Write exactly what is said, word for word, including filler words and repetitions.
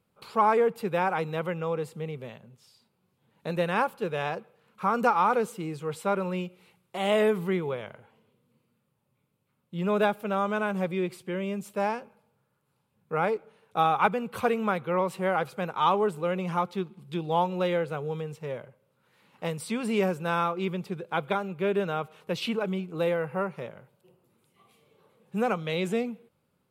Prior to that, I never noticed minivans. And then after that, Honda Odysseys were suddenly everywhere. You know that phenomenon? Have you experienced that? Right? Uh, I've been cutting my girl's hair. I've spent hours learning how to do long layers on women's hair. And Susie has now, even to the, I've gotten good enough that she let me layer her hair. Isn't that amazing?